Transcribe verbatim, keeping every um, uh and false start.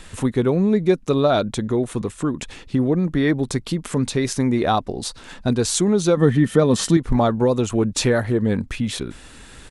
If we could only get the lad to go for the fruit, he wouldn't be able to keep from tasting the apples, and as soon as ever he fell asleep, my brothers would tear him in pieces.